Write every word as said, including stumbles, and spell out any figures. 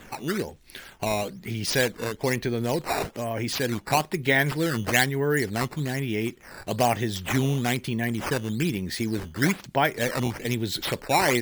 legal. Uh, he said, according to the note, uh, he said he talked to Gansler in January of nineteen ninety-eight about his June nineteen ninety-seven meetings. He was briefed by, and he, and he was surprised